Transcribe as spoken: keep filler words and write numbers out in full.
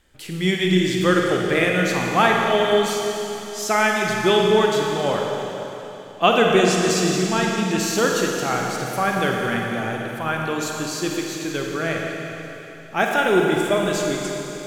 Communities' vertical banners on light poles, signage, billboards, and more. Other businesses, you might need to search at times to find their brand guide, to find those specifics to their brand. I thought it would be fun this week